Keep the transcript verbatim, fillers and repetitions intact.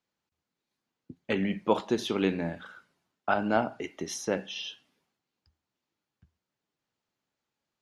Elle lui portait sur les nerfs, Anna était sèche.